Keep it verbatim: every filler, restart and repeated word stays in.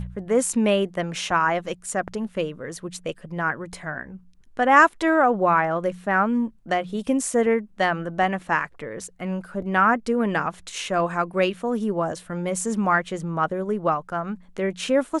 for this made them shy of accepting favors which they could not return. But after a while they found that he considered them the benefactors and could not do enough to show how grateful he was for Missus March's motherly welcome, their cheerful